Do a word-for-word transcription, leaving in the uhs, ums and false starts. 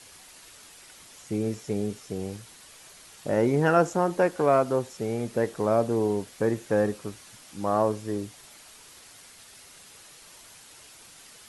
Sim, sim, sim. É, em relação ao teclado, sim, teclado, periféricos, mouse,